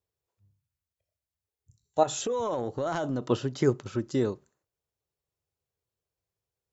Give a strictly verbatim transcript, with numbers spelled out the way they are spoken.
пошел ладно пошутил пошутил